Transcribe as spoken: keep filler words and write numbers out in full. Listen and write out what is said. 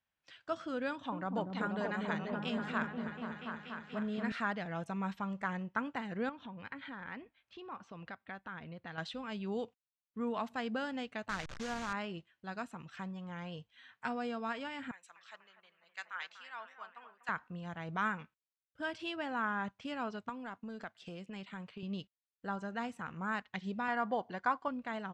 ก็คือเรื่องของระบบทางเดินอาหารนั่นเองค่ะวันนี้นะคะเดี๋ยวเราจะมาฟังกันตั้งแต่เรื่องของอาหารที่เหมาะสมกับกระต่ายในแต่ละช่วงอายุ Rule of Fiber ในกระต่ายคืออะไรแล้วก็สำคัญยังไงอวัยวะย่อยอาหารสำคัญเด่นๆในกระต่ายที่เราควรต้องรู้จักมีอะไรบ้างเพื่อที่เวลาที่เราจะต้องรับมือกับเคสในทางคลินิกเราจะได้สามารถอธิบายระบบและก็กลไกเหล่า